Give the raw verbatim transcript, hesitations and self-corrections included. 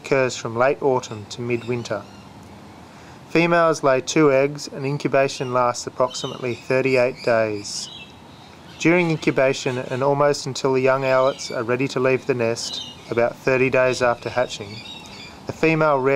occurs from late autumn to mid-winter. Females lay two eggs and incubation lasts approximately thirty-eight days. During incubation and almost until the young owlets are ready to leave the nest, about thirty days after hatching, the female